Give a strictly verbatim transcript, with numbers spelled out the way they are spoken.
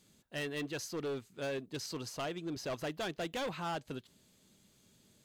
and and just sort of uh, just sort of saving themselves. They don't. They go hard for the